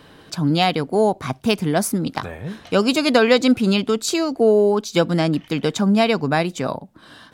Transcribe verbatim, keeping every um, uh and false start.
정리하려고 밭에 들렀습니다. 네. 여기저기 널려진 비닐도 치우고 지저분한 잎들도 정리하려고 말이죠.